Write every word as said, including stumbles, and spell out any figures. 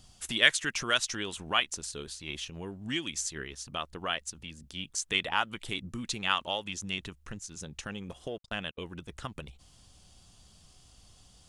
If the Extraterrestrials Rights Association were really serious about the rights of these geeks, they'd advocate booting out all these native princes and turning the whole planet over to the company.